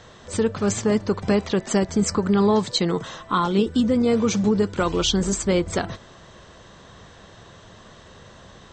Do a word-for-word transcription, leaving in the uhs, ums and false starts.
crkva Svetog Petra Cetinskog na Lovćenu, ali i da Njegoš bude proglašen za sveca.